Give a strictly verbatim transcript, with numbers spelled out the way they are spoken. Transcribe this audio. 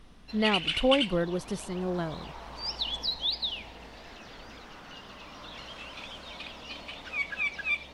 Now the toy bird was to sing alone.